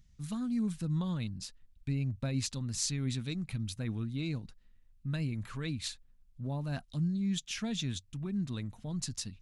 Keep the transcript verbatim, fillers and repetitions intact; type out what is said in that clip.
Value of the mines, being based on the series of incomes they will yield, may increase, while their unused treasures dwindle in quantity.